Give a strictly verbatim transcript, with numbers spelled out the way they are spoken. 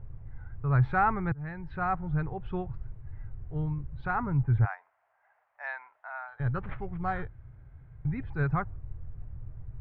Dat hij samen met hen, 's avonds hen opzocht om samen te zijn. En uh, ja, dat is volgens mij het diepste, het hart